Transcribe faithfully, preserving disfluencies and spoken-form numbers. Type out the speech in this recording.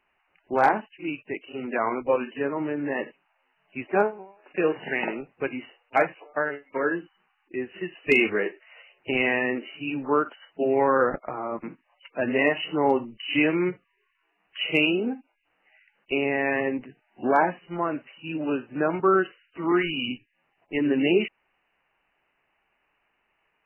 last week that came down about a gentleman that he's done sales training, but he's by far yours is his favorite, and he works for um, a national gym chain, and last month he was number three in the nation